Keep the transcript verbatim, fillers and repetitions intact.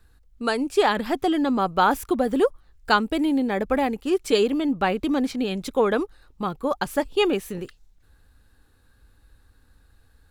మంచి అర్హతలున్న మా బాస్కు బదులు కంపెనీని నడపడానికి చైర్మన్ బయటి మనిషిని ఎంచుకోవడం మాకు అసహ్యమేసింది.